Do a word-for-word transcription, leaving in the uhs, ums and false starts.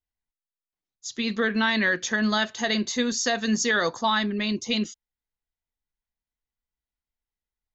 Speedbird Niner, turn left heading two seven zero, climb and maintain